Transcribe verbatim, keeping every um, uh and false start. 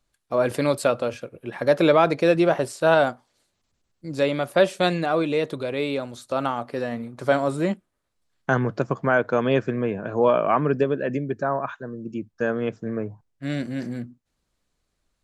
او ألفين وتسعتاشر. الحاجات اللي بعد كده دي بحسها زي ما فيهاش فن قوي، اللي هي تجارية مصطنعة كده يعني. انت فاهم قصدي؟ انا متفق معاك مية في المية. هو عمرو دياب القديم بتاعه احلى من الجديد ده مية في المية. امم